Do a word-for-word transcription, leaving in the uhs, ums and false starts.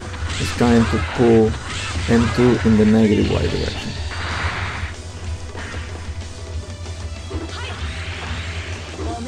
it's going to pull M two in the negative y direction.